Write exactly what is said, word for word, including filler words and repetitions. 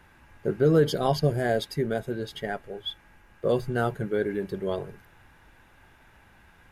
The village also has two Methodist chapels, both now converted into dwellings.